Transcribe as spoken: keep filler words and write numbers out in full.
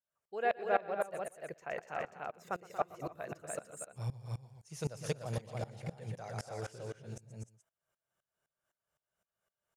oder über WhatsApp geteilt haben. Das fand ich auch super interessant. Oh, siehst du, das kriegt man nämlich gar nicht mit dem Dark Social.